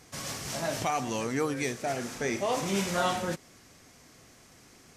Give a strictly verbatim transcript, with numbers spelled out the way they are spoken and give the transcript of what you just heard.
Pablo, you always get a side of the face.